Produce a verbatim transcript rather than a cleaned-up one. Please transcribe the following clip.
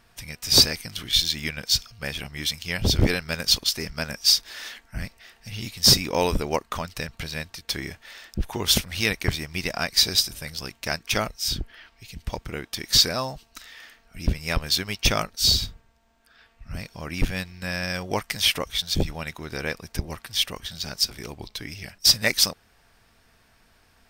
to get to seconds, which is the units of measure I'm using here. So if you're in minutes, it'll stay in minutes, right? And here you can see all of the work content presented to you. Of course, from here it gives you immediate access to things like Gantt charts. You can pop it out to Excel, or even Yamazumi charts, right? Or even uh, work instructions. If you want to go directly to work instructions, that's available to you here. It's an excellent